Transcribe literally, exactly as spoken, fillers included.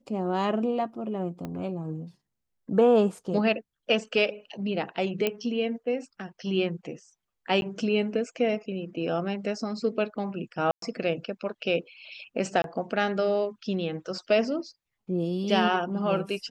clavarla por la ventana del avión. ¿Ves que? Mujer, es que, mira, hay de clientes a clientes. Hay clientes que definitivamente son súper complicados y creen que porque están comprando quinientos pesos, Sí, ya, mejor es, dicho,